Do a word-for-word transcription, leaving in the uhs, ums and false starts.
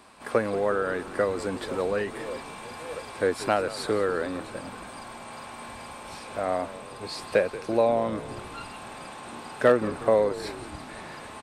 Clean water, it goes into the lake. So it's not a sewer or anything. So it's that long garden hose